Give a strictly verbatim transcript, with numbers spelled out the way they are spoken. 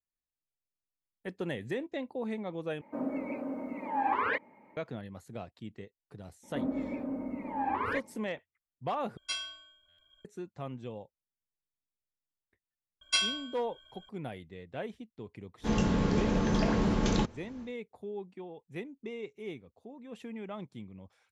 えっとね、前編後編がございます。長くなりますが、聞いてください。一つ目、バーフ誕生。インド国内で大ヒットを記録し、全米興行、全米映画興行収入ランキングの